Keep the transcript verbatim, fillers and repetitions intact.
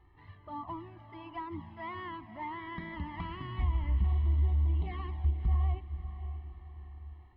Bei uns die ganze Welt.